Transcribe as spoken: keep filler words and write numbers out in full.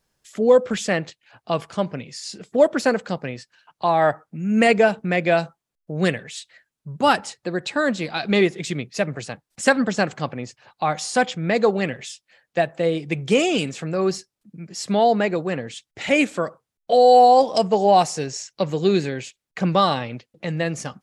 four percent of companies, four percent of companies are mega, mega winners. But the returns, maybe it's, excuse me, seven percent. seven percent of companies are such mega winners that they, the gains from those small mega winners pay for all of the losses of the losers combined and then some.